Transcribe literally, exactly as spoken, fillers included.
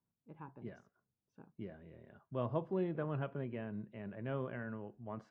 It happens. Yeah. So. Yeah, yeah, yeah. Well, hopefully that won't happen again. And I know Aaron will, wants